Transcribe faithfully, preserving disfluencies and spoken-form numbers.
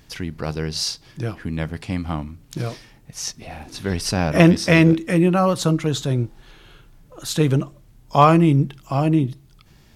three brothers yeah. who never came home. Yeah. It's yeah, it's very sad. And and, and you know, it's interesting, Stephen. I only I only